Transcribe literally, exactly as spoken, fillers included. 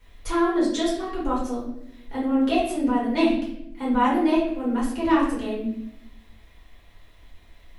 Town is just like a bottle, and one gets in by the neck, and by the neck one must get out again.